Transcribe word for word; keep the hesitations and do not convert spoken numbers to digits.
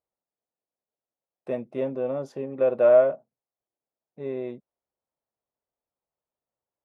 Te entiendo, ¿no? Sí, la verdad, eh,